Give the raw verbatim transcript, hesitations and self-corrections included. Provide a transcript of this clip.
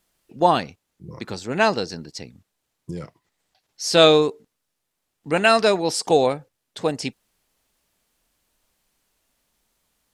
Why? No. Because Ronaldo's in the team. Yeah. So Ronaldo will score twenty